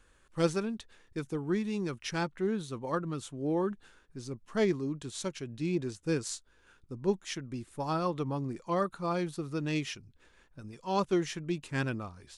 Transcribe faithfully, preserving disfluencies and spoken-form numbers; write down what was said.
President, if the reading of chapters of Artemus Ward is a prelude to such a deed as this, the book should be filed among the archives of the nation, and the author should be canonized.